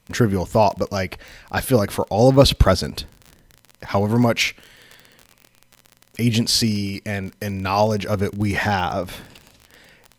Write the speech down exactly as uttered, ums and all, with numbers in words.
trivial thought, but like, I feel like for all of us present, however much agency and, and knowledge of it we have,